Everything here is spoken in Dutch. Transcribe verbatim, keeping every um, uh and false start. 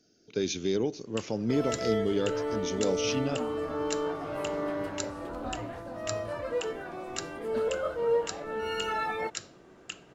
op deze wereld, waarvan meer dan één miljard in zowel China